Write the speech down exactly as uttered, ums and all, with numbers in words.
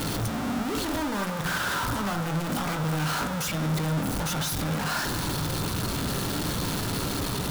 Meillä on Alandemin arabi- ja muslimityön osastoja